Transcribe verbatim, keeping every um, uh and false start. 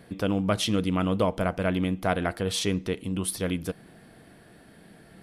un bacino di manodopera per alimentare la crescente industrializzazione.